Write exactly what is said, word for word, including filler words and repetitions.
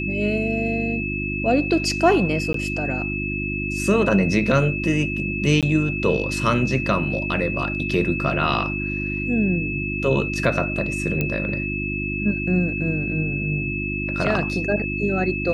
へえ、割と近いね、そしたら。そうだね、時間的で言うとさんじかんもあれば行けるから、うん。と近かったりするんだよね。うんうんうんうんうん。だから、じゃあ気軽に割と